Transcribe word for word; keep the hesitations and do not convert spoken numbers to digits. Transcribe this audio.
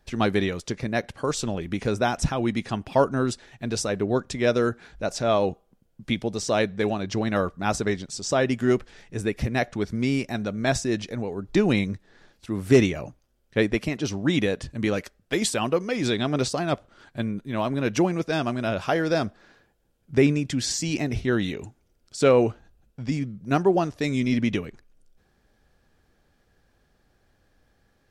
through my videos, to connect personally, because that's how we become partners and decide to work together. That's how people decide they want to join our Massive Agent Society group, is they connect with me and the message and what we're doing through video. Okay, they can't just read it and be like, they sound amazing, I'm going to sign up and, you know, I'm going to join with them, I'm going to hire them. They need to see and hear you. So the number one thing you need to be doing